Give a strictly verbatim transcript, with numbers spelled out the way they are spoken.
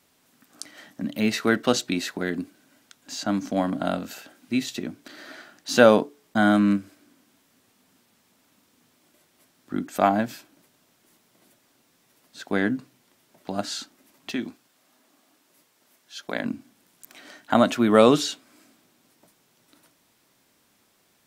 and a squared plus b squared, some form of these two. So um, root five squared plus two squared. How much we rose?